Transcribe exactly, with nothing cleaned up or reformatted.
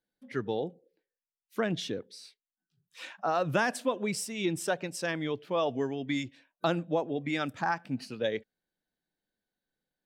comfortable friendships. Uh, that's what we see in Second Samuel twelve, where we'll be un- what we'll be unpacking today.